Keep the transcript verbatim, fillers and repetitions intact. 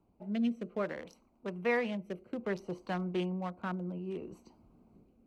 many supporters, with variants of Cooper's system being more commonly used.